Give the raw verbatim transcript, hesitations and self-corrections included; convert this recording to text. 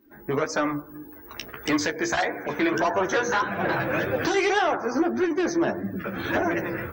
You got some insecticide for killing cockroaches? Take it out. It's not drink this, man.